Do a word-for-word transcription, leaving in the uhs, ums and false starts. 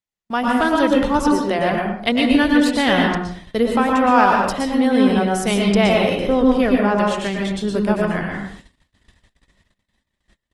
My funds are deposited there, and you can understand that if I draw out ten million on the same day, it will appear rather strange to the governor.